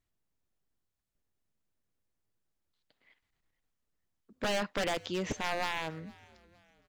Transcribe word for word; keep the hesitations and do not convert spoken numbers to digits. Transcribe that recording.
Pues por aquí estaba